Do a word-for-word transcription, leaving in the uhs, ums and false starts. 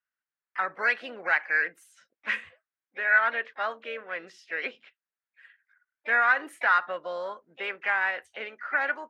are breaking records. They're on a twelve-game win streak. They're unstoppable. They've got an incredible